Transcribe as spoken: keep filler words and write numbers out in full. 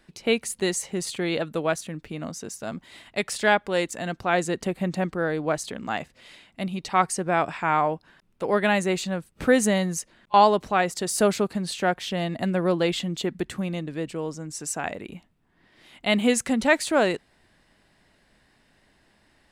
takes this history of the Western penal system, extrapolates and applies it to contemporary Western life. And he talks about how the organization of prisons all applies to social construction and the relationship between individuals and society. And his contextual